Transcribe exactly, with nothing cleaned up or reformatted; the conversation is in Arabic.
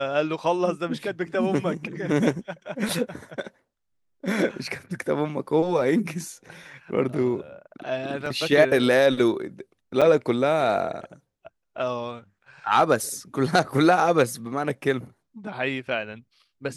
قال له خلص، ده مش كاتب كتاب امك. مش كاتب كتاب امك، هو هينجز برضو. آه، انا الشعر فاكر. اللي قاله، لا لا، كلها اه عبث، كلها كلها عبث بمعنى الكلمة. ده حقيقي فعلا. بس